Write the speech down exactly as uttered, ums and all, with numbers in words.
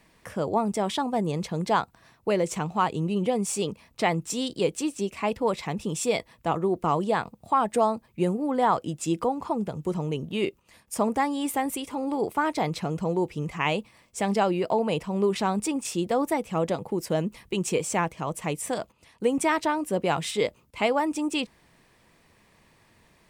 渴望较上半年成长。为了强化营运韧性，展机也积极开拓产品线，导入保养、化妆、原物料以及工控等不同领域，从单一 三 C 通路发展成通路平台。相较于欧美通路商近期都在调整库存，并且下调财测，林家章则表示，台湾经济